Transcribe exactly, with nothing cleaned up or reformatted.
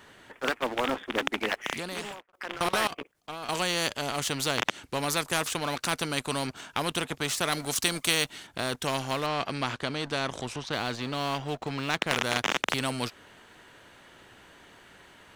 طرف افغان صورت بگیره. یعنی حالا آقای هاشمزایی با معذرت که حرف شما را قطع میکنم، همونطور که پیشتر هم گفتیم که تا حالا محکمه در خصوص از اینا حکم نکرده که اینا مش...